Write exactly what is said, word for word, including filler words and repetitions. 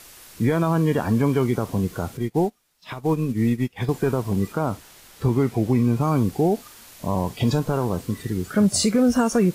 위안화 환율이 안정적이다 보니까, 그리고 자본 유입이 계속되다 보니까 덕을 보고 있는 상황이고 어, 괜찮다라고 말씀드리고 있습니다. 그럼 지금 사서